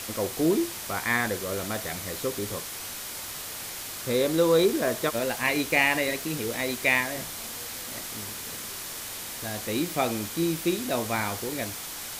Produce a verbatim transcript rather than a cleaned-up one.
cầu cuối, và A được gọi là ma trận hệ số kỹ thuật. Thì em lưu ý là trong gọi là a i ca đây, ký hiệu a i ca đấy, là tỷ phần chi phí đầu vào của ngành